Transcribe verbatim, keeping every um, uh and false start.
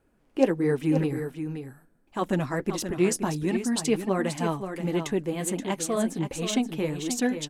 Get a rear view mirror. mirror. Health in a Heartbeat Health is produced by University of Florida Health, committed to advancing excellence in patient care, research,